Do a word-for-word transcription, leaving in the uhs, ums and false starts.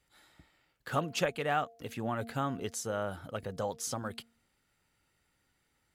Come check it out if you want to come. It's uh, like adult summer camp.